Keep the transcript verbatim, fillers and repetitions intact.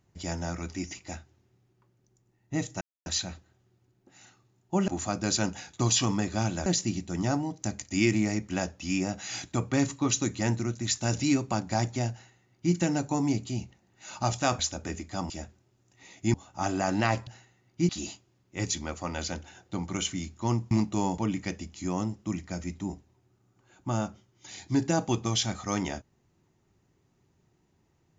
και αναρωτήθηκα. Έφτασα. Όλα που φάνταζαν τόσο μεγάλα στη γειτονιά μου, τα κτίρια, η πλατεία, το πεύκο στο κέντρο της, τα δύο παγκάκια, ήταν ακόμη εκεί. Αυτά στα παιδικά μου. Η Αλανάκη εκεί. Έτσι με φώναζαν, των προσφυγικών μου των πολυκατοικιών του Λυκαβητού. Μα μετά από τόσα χρόνια